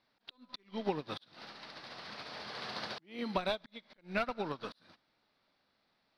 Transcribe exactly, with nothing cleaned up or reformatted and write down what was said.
उत्तम तेलुगू बोलत असे, मी बऱ्यापैकी कन्नड बोलत असे.